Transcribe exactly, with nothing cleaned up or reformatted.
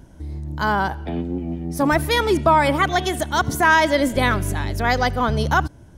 Uh, so my family's bar, it had like its upsides and its downsides, right? Like on the up